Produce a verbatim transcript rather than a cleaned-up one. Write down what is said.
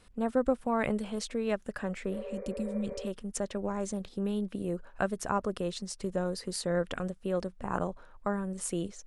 Never before in the history of the country had the government taken such a wise and humane view of its obligations to those who served on the field of battle or on the seas.